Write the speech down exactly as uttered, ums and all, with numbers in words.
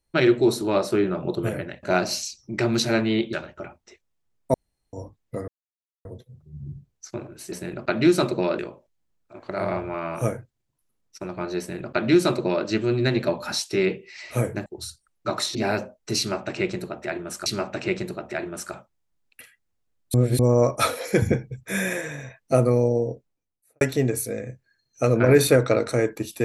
まあ、L コースはそういうのは求められないが、がむしゃらにやらないからっていう。あ、なるほど。そうなんですね。なんか、リュウさんとかはよ。だから、まあ、はい。そんな感じですね。なんか、リュウさんとかは自分に何かを貸して、はい。なんか学習やってしまった経験とかってありますかしまった経験とかってありますかそれはあの、最近ですね、あの、マレーはい。シアから帰ってきて、